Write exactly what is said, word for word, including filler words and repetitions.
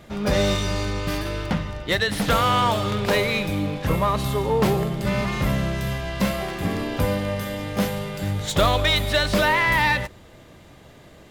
me. Yet it's drawn me to my soul. Stormy just like